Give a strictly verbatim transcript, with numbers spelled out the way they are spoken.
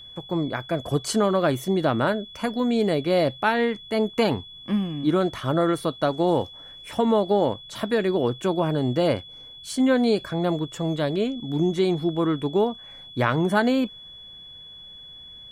조금 약간 거친 언어가 있습니다만 태구민에게 빨땡땡 음. 이런 단어를 썼다고 혐오고 차별이고 어쩌고 하는데 신현희 강남구청장이 문재인 후보를 두고 양산이